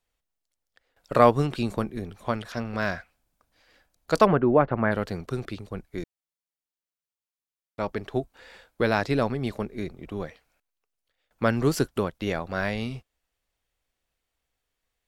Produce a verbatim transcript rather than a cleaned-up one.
เราพึ่งพิงคนอื่นค่อนข้างมากก็ต้องมาดูว่าทำไมเราถึงพึ่งพิงคนอื่นเราเป็นทุกข์เวลาที่เราไม่มีคนอื่นอยู่ด้วยมันรู้สึกโดดเดี่ยวไหม